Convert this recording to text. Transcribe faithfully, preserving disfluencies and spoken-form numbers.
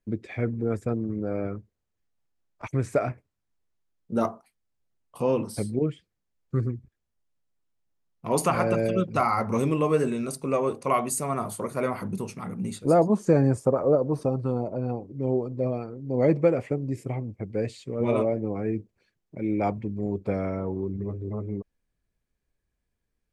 بتحب مثلا آه، احمد السقا؟ لا خالص. بتحبوش؟ هو اصلا حتى الفيلم آه، بتاع ابراهيم الابيض اللي الناس كلها طالعه بيه السما، انا اتفرجت عليه ما حبيتهوش، ما عجبنيش لا اساسا. بص يعني الصراحه، لا بص انا انا نوع- نوع- نوعيه بقى الافلام دي الصراحه ما بحبهاش، ولا ولا بقى نوعيه العبد موتة واللي